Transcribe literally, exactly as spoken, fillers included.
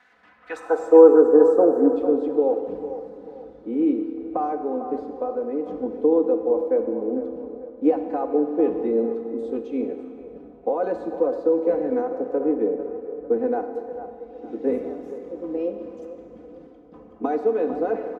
que as pessoas às vezes são vítimas de golpe e pagam antecipadamente com toda a boa fé do mundo e acabam perdendo o seu dinheiro. Olha a situação que a Renata está vivendo. Oi, Renata. Tudo bem? Tudo bem. Mais ou menos, né?